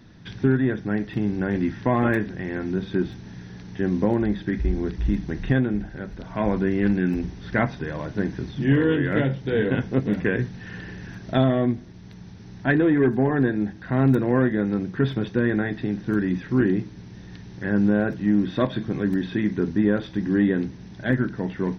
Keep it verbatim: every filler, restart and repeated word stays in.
thirtieth, nineteen ninety-five, and this is Jim Boning speaking with Keith McKinnon at the Holiday Inn in Scottsdale, I think. That's You're in Scottsdale. Okay. Um, I know you were born in Condon, Oregon on Christmas Day in nineteen thirty-three, and that you subsequently received a B S degree in agricultural